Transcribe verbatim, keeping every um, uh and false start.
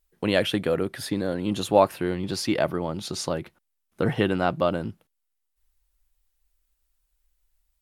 when you actually go to a casino and you just walk through and you just see everyone's just like they're hitting that button.